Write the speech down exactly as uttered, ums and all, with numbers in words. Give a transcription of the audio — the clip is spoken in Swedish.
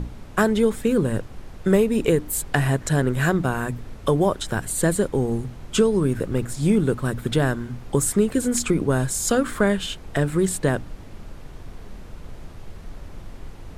And you'll feel it. Maybe it's a head-turning handbag, a watch that says it all, jewelry that makes you look like the gem, or sneakers and streetwear so fresh every step.